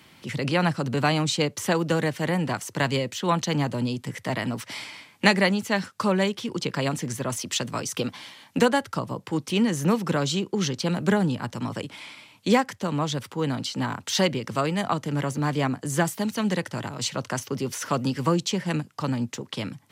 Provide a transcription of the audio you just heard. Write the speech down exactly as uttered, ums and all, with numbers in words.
W ich regionach odbywają się pseudoreferenda w sprawie przyłączenia do niej tych terenów. Na granicach kolejki uciekających z Rosji przed wojskiem. Dodatkowo Putin znów grozi użyciem broni atomowej. Jak to może wpłynąć na przebieg wojny? O tym rozmawiam z zastępcą dyrektora Ośrodka Studiów Wschodnich Wojciechem Konończukiem.